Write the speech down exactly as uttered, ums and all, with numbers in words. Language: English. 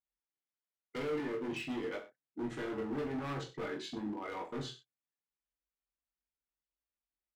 Earlier this year, we found a really nice place near my office.